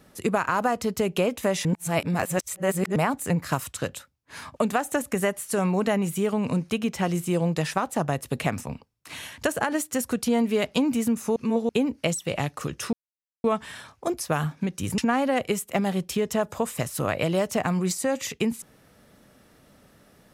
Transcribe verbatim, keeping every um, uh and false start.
Das überarbeitete Geldwäsche seit März in Kraft tritt. Und was das Gesetz zur Modernisierung und Digitalisierung der Schwarzarbeitsbekämpfung. Das alles diskutieren wir in diesem Forum in S W R Kultur. Und zwar mit diesem. Schneider ist emeritierter Professor. Er lehrte am Research Institute